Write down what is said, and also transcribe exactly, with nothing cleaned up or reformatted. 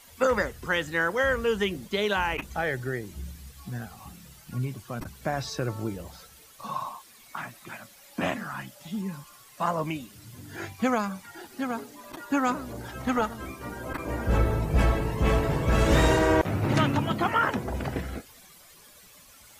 Move it, prisoner. We're losing daylight. I agree. Now, we need to find a fast set of wheels. Oh, I've got a better idea. Follow me. Hurrah, hurrah, hurrah, hurrah. Come on, come on, come on!